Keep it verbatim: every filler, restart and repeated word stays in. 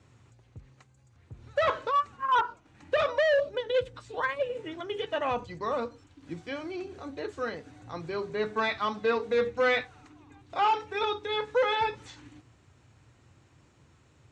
The movement is crazy. Let me get that off you, bro. You feel me? I'm different. I'm built different. I'm built different. I'm built different.